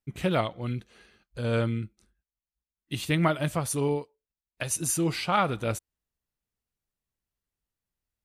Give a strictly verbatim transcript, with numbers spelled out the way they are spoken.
im Keller. Und ähm, ich denke mal einfach so, es ist so schade, dass